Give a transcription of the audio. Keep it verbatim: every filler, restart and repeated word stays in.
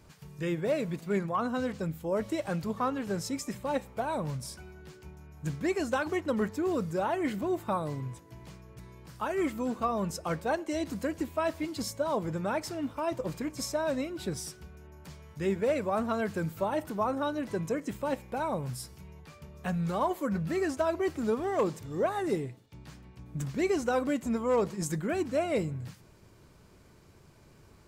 They weigh between one hundred forty and two hundred sixty-five pounds. The biggest dog breed number two, the Irish Wolfhound. Irish Wolfhounds are twenty-eight to thirty-five inches tall with a maximum height of thirty-seven inches. They weigh one hundred five to one hundred thirty-five pounds. And now for the biggest dog breed in the world, ready! The biggest dog breed in the world is the Great Dane.